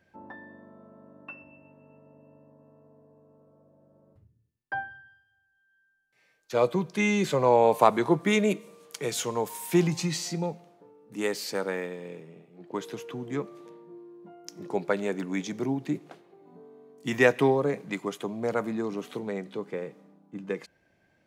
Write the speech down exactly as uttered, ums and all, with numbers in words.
Ciao a tutti, sono Fabio Coppini e sono felicissimo di essere in questo studio in compagnia di Luigi Bruti, ideatore di questo meraviglioso strumento che è il DEX.